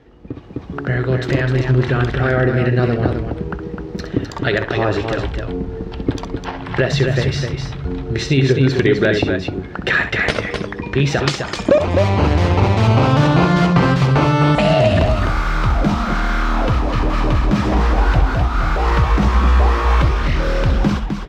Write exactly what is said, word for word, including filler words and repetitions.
Marigold's family's moved on. Probably already made another one. I gotta pause it though. Bless your face. Let me sneeze in this video. Bless you. God damn. Peace out. Peace out.